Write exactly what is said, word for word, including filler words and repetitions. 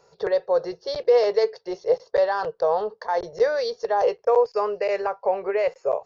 tre pozitive elektis Esperanton kaj ĝuis la etoson de la kongreso.